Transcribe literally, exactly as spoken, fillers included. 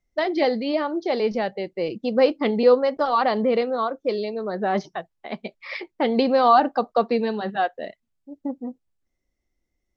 ना जल्दी हम चले जाते थे कि भाई ठंडियों में तो और अंधेरे में और खेलने में मजा आ जाता है। ठंडी में और कपकपी में मजा आता है।